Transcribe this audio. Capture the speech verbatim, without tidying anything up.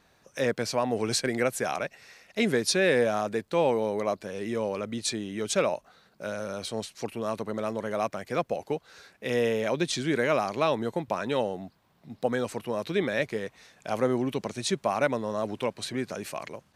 e pensavamo volesse ringraziare, e invece ha detto: guardate, io la bici io ce l'ho, eh, sono fortunato perché me l'hanno regalata anche da poco e ho deciso di regalarla a un mio compagno un po' meno fortunato di me, che avrebbe voluto partecipare ma non ha avuto la possibilità di farlo.